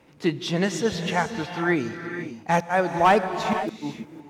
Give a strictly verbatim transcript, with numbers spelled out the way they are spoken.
to Genesis chapter three, as I would like to